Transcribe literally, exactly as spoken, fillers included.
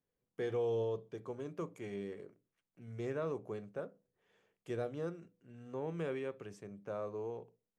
Pero te comento que me he dado cuenta que Damián no me había presentado